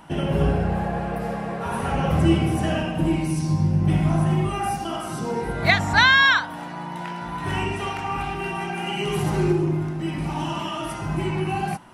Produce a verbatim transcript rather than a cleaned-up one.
Yes, sir!